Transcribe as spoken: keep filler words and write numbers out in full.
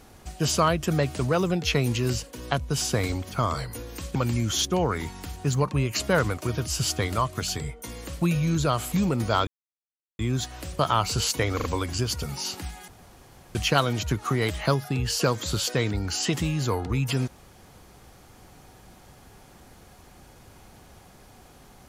decide to make the relevant changes at the same time. A new story is what we experiment with at Sustainocracy. We use our human values for our sustainable existence. The challenge to create healthy, self-sustaining cities or regions